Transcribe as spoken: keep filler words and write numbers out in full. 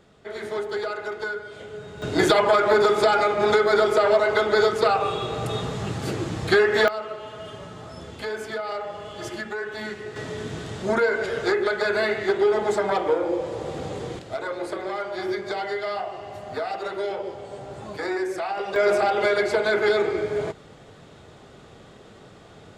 की फौज तैयार करते हैं। निजामाबाद में जलसा, नलकुंडे में जलसा, वारंगल में जलसा, केटीआर, केसीआर, इसकी बेटी, पूरे एक लगे नहीं, ये दोनों को संभाल लो। अरे मुसलमान जिस दिन जागेगा याद रखो कि ये साल डेढ़ साल में इलेक्शन है, फिर